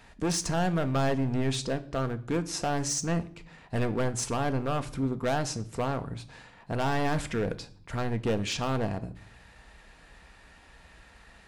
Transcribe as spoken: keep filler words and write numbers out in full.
This time a mighty near stepped on a good-sized snake, and it went sliding off through the grass and flowers, and I after it, trying to get a shot at it.